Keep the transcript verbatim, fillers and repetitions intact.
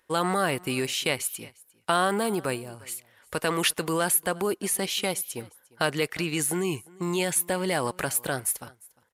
ломает ее счастье. А она не боялась, потому что была с тобой и со счастьем, а для кривизны не оставляла пространства.